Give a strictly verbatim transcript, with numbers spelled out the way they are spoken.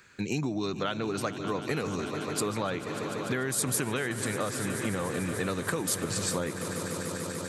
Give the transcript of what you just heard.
in Inglewood, but I know what it's like to grow up in a hood. So it's like there is some similarities between us and, you know, and, and other coasts, but it's just like